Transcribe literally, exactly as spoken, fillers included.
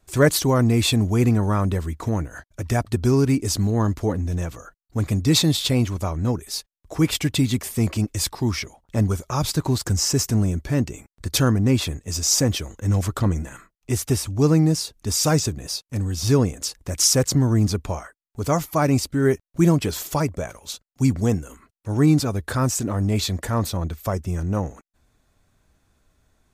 Threats to our nation waiting around every corner. Adaptability is more important than ever. When conditions change without notice, quick strategic thinking is crucial. And with obstacles consistently impending, determination is essential in overcoming them. It's this willingness, decisiveness, and resilience that sets Marines apart. With our fighting spirit, we don't just fight battles, we win them. Marines are the constant our nation counts on to fight the unknown.